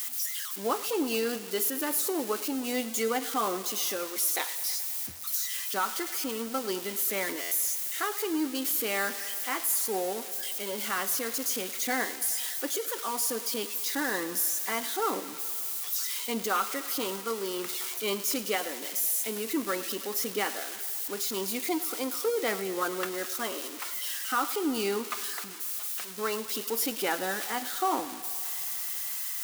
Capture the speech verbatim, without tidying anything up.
What can you, this is at school, what can you do at home to show respect? Doctor King believed in fairness. How can you be fair at school? And it has here to take turns. But you can also take turns at home. And Doctor King believed in togetherness. And you can bring people together, which means you can include everyone when you're playing. How can you bring people together at home?